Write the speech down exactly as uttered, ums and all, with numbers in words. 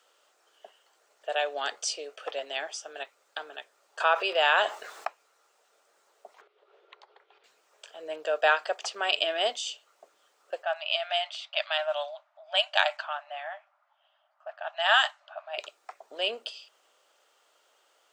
that I want to put in there. So I'm going to I'm going to copy that and then go back up to my image, click on the image, get my little link icon there, click on that, put my link